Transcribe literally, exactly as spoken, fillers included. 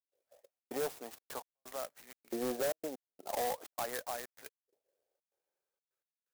biliyorsun çok fazla fizik yüzden o ayrı ayrı